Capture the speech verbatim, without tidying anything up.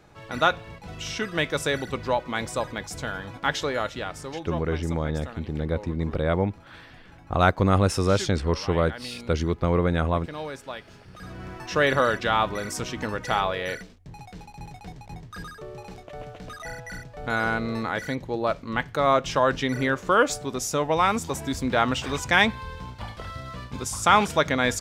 And that should make us able to drop Mangself next turn. Actually, uh, yeah, so we'll drop režimu aj nejakým tým negatívnym prejavom. Ale ako náhle sa začne zhoršovať tá životná úroveň a hlavne... Trade her a javelin so she can retaliate. And I think we'll let Mecha charge in here first with a Silver Lance. Let's do some damage to this guy. This sounds like a nice